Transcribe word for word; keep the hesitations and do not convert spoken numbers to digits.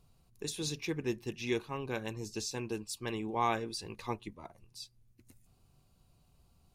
This was attributed to Gioconga and his descendants' many wives and concubines.